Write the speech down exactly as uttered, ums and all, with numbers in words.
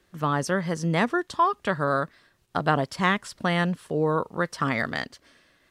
advisor has never talked to her about a tax plan for retirement.